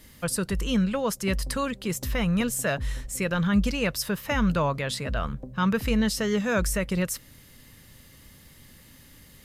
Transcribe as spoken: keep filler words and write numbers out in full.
har suttit inlåst i ett turkiskt fängelse sedan han greps för fem dagar sedan. Han befinner sig i högsäkerhets